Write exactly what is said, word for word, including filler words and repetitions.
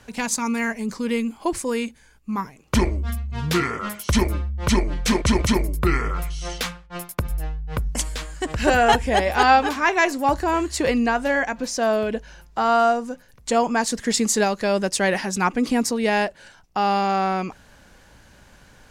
podcasts on there, including, hopefully, mine. Don't mess. Don't, don't, don't, don't, don't mess. Okay. Um, hi, guys. Welcome to another episode of Don't Mess with Christine Sidelko. That's right. It has not been canceled yet. Um,